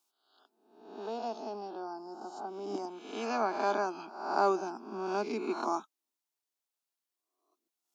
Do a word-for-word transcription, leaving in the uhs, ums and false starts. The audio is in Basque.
Bere generoan eta familian kide bakarra da, hau da, monotipikoa.